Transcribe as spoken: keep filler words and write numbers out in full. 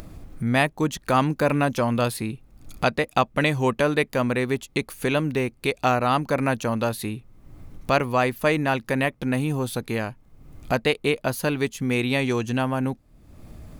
ਮੈਂ ਕੁੱਝ ਕੰਮ ਕਰਨਾ ਚਾਹੁੰਦਾ ਸੀ ਅਤੇ ਆਪਣੇ ਹੋਟਲ ਦੇ ਕਮਰੇ ਵਿੱਚ ਇੱਕ ਫ਼ਿਲਮ ਦੇਖ ਕੇ ਆਰਾਮ ਕਰਨਾ ਚਾਹੁੰਦਾ ਸੀ, ਪਰ ਵਾਈ-ਫਾਈ ਨਾਲ ਕਨੈਕਟ ਨਹੀਂ ਹੋ ਸਕਿਆ, ਅਤੇ ਇਹ ਅਸਲ ਵਿੱਚ ਮੇਰੀਆਂ ਯੋਜਨਾਵਾਂ ਨੂੰ